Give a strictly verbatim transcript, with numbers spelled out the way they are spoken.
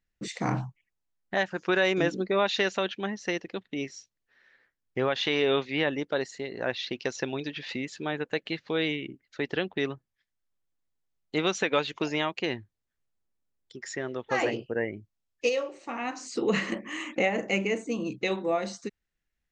buscar. É, foi por aí mesmo que eu achei essa última receita que eu fiz. Eu achei, eu vi ali, parecia, achei que ia ser muito difícil, mas até que foi, foi tranquilo. E você gosta de cozinhar o quê? O que que você andou fazendo Aí, por aí? eu faço, é, é que assim, eu gosto.